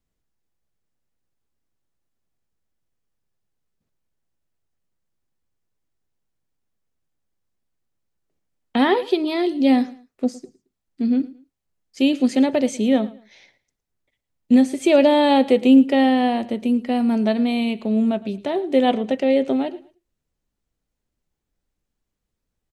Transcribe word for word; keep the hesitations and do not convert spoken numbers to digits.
Ah, genial, ya. Pues, ujú. Sí, funciona parecido. No sé si ahora te tinca, te tinca mandarme como un mapita de la ruta que vaya a tomar.